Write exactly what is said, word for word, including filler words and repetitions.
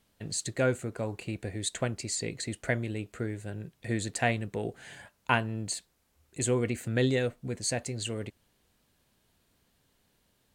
to go for a goalkeeper who's twenty-six, who's Premier League proven, who's attainable, and is already familiar with the settings, already